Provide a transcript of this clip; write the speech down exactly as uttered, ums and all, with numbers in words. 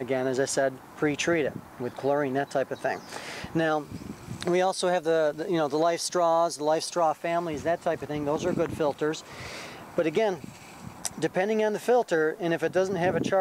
Again, as I said, pre-treat it with chlorine, that type of thing. Now, we also have the, the you know the Life straws, the Life straw families, that type of thing. Those are good filters. But again, depending on the filter, and if it doesn't have a charge